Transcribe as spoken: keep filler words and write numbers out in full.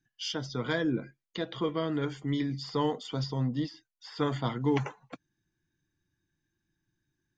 Chasserelle, quatre-vingt-neuf mille cent soixante-dix Saint-Fargeau